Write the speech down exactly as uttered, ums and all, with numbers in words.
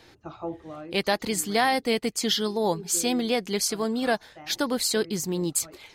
Это отрезвляет, и это тяжело. Семь лет для всего мира, чтобы все изменить.